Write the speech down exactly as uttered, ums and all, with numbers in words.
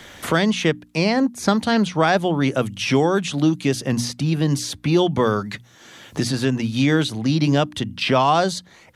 friendship and sometimes rivalry of George Lucas and Steven Spielberg. This is in the years leading up to Jaws